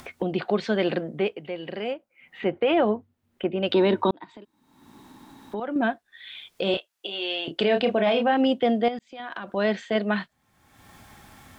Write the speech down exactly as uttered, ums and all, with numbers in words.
un discurso del, de, del reseteo que tiene que ver con hacer forma. Eh, eh, creo que por ahí va mi tendencia a poder ser más